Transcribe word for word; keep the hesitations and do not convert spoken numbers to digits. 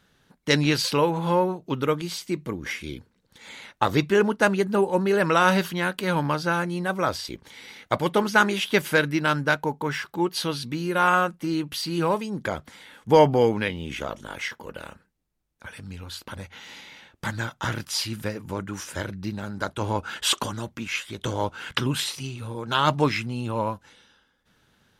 Ten je slouhou u drogisty Průši a vypil mu tam jednou omylem láhev nějakého mazání na vlasy. A potom znám ještě Ferdinanda Kokošku, co sbírá ty psí hovínka. V obou není žádná škoda. Ale milost, pane, pana arcivévodu Ferdinanda, toho z Konopiště, toho tlustýho, nábožnýho.